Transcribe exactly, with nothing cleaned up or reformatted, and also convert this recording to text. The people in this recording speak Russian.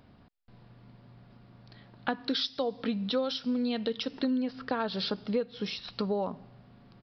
А ты что придешь мне, да что ты мне скажешь? Ответ, существо.